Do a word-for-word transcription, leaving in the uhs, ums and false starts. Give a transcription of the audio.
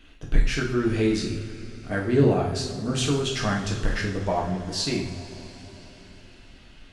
The picture grew hazy. I realized Mercer was trying to picture the bottom of the sea.